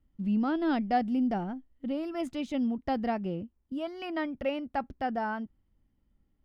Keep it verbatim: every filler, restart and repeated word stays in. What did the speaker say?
ವಿಮಾನ ಅಡ್ಡಾದ್ಲಿಂದ railway station ಮುಟ್ಟದ್ರಾಗೇ ಎಲ್ಲಿ ನನ್ ಟ್ರೇನ್ ತಪ್ತದ.